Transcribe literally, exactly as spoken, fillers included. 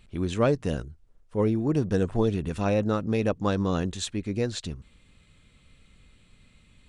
He was right then, for he would have been appointed if I had not made up my mind to speak against him.